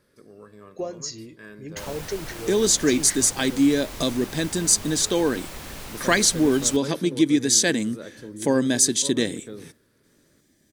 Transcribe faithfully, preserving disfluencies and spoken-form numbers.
illustrates this idea of repentance in a story. Christ's words will help me give you the setting for our message today.